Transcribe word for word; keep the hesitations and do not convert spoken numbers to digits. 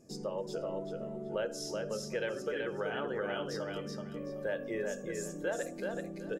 Nostalgia. Let's let's let's get everybody to rally around something that is aesthetic.